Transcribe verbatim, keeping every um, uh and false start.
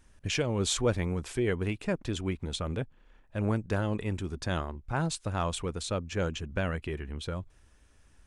Michel was sweating with fear, but he kept his weakness under and went down into the town, past the house where the sub-judge had barricaded himself.